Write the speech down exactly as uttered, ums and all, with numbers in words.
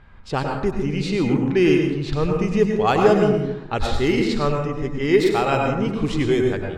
চারটে তিরিশে উঠলে কি শান্তি যে পাই আমি, আর সেই শান্তি থেকে সারাদিনই খুশি হয়ে থাকি।